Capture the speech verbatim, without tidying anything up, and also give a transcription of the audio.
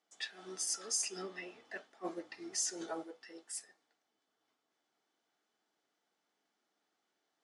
Travels so slowly that poverty soon overtakes it.